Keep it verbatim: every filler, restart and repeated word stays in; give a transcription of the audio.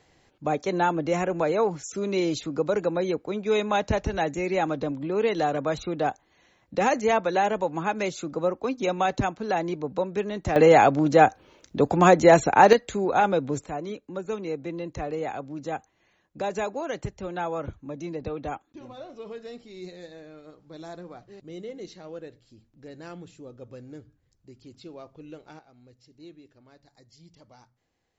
Bakin namu dai har ma yau su ne shugabar gamayyar kungiyoyin mata ta Najeriya Madam Gloria Laraba Shoda da Hajiya Balaraba Muhammad shugabar kungiyar mata Fulani babban birnin tarayya Abuja da kuma Hajiya Sa'adatu Ahmed Bustani mazauniyar birnin tarayya Abuja. Ga jagorar tattaunawar Madina Dauda. Bari zo wajenki Balaraba. Menene shawararki ga namu shugabannin da ke cewa kullum a'a mace dai bai kamata a ji ta ba